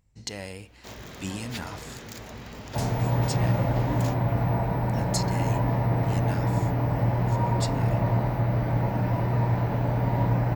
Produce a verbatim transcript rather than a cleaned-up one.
today be enough. For today. Let today be enough for today.